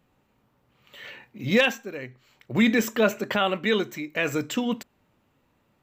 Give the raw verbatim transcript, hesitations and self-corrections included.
Yesterday, we discussed accountability as a tool